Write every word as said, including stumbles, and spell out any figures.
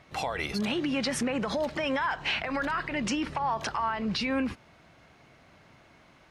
parties. Maybe you just made the whole thing up, and we're not going to default on June